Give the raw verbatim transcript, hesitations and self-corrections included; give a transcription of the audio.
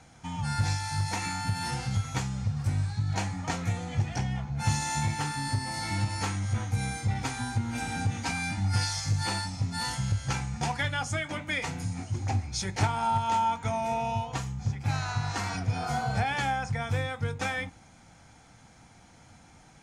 Okay, now sing with me. Chicago, Chicago has got everything.